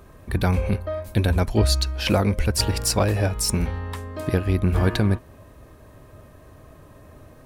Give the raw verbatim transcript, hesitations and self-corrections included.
Gedanken. In deiner Brust schlagen plötzlich zwei Herzen. Wir reden heute mit